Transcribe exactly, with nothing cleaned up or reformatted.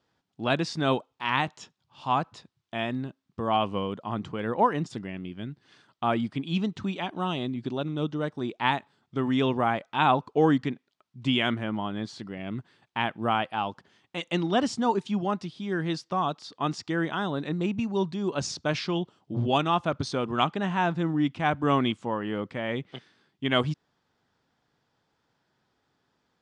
let us know at Hot N Bravo on Twitter or Instagram even. Uh, you can even tweet at Ryan. You could let him know directly at The Real Ryalk, or you can D M him on Instagram at Ryalk. And, and let us know if you want to hear his thoughts on Scary Island, and maybe we'll do a special one-off episode. We're not going to have him recap Roni for you, okay? You know, he